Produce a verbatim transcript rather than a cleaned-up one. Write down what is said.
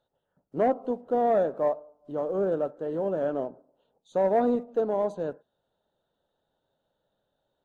Natuke aega ja õelat ei ole enam. Sa vahid tema aset